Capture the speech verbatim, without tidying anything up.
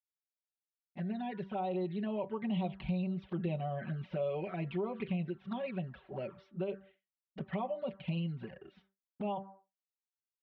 And then I decided, you know what, we're going to have Cane's for dinner. And so I drove to Cane's. It's not even close. The, the problem with Cane's is, well,